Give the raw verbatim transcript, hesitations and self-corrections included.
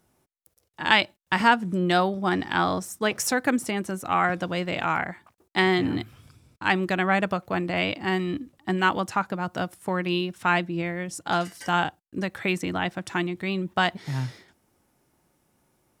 I I have no one else. Like, circumstances are the way they are. And yeah. I'm going to write a book one day, and, and that will talk about the forty-five years of the, the crazy life of Tanya Green. But yeah.